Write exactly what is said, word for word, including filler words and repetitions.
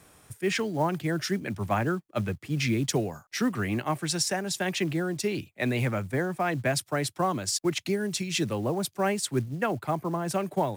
official lawn care treatment provider of the P G A Tour. TruGreen offers a satisfaction guarantee, and they have a verified best price promise, which guarantees you the lowest price with no compromise on quality.